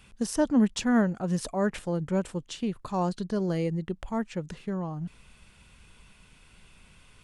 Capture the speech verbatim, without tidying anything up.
The sudden return of this artful and dreadful chief caused a delay in the departure of the Huron.